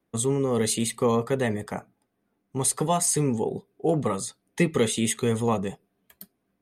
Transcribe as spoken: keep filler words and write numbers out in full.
розумного російського академіка: «Москва – символ, образ, тип російської влади»